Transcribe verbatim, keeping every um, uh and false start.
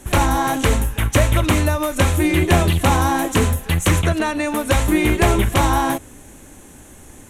fighter. Jacob Miller was a freedom fighter. Sister Nanny was a freedom fighter.